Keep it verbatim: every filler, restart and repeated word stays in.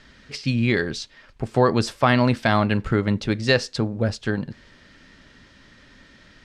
sixty years before it was finally found and proven to exist to Western